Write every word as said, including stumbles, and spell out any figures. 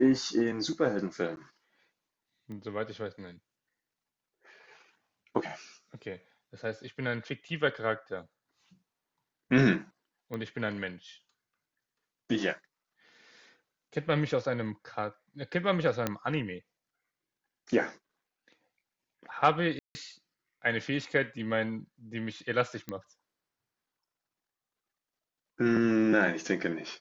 Ich in Superheldenfilmen. Soweit ich weiß, nein. Okay. Okay. Das heißt, ich bin ein fiktiver Charakter Mhm. und ich bin ein Mensch. Ja. Kennt man mich aus einem Ka kennt man mich aus einem Anime? Ja. Habe ich eine Fähigkeit, die mein, die mich elastisch macht? Hm, Nein, ich denke nicht.